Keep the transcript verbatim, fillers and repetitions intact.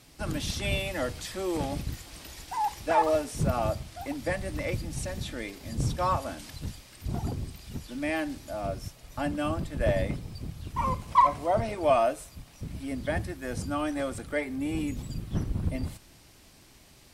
A machine or tool that was uh, invented in the eighteenth century in Scotland. The man uh, is unknown today, but whoever he was, he invented this knowing there was a great need in